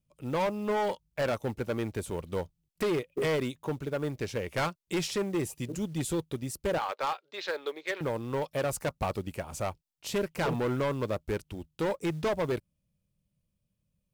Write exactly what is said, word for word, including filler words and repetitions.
nonno era completamente sordo, te eri completamente cieca e scendesti giù di sotto disperata dicendomi che il nonno era scappato di casa. Cercammo il nonno dappertutto e dopo aver